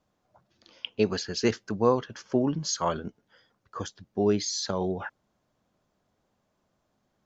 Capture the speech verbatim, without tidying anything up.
It was as if the world had fallen silent because the boy's soul